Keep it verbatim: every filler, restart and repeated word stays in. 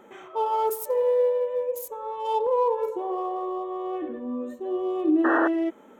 Assim são os olhos do meu